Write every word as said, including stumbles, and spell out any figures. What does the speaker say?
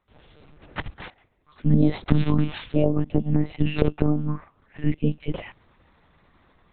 Мне становится вот одна сижу дома, родители.